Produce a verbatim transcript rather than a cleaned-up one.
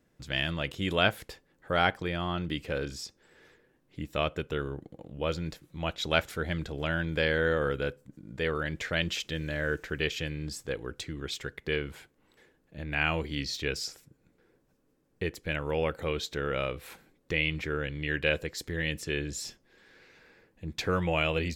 man. Like, he left Heraklion because he thought that there wasn't much left for him to learn there, or that they were entrenched in their traditions that were too restrictive. And now he's just, it's been a roller coaster of danger and near-death experiences and turmoil that he's